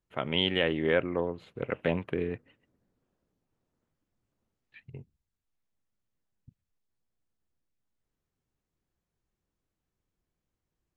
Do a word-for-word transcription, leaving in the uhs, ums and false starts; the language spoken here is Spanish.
familia y verlos de repente. Sí.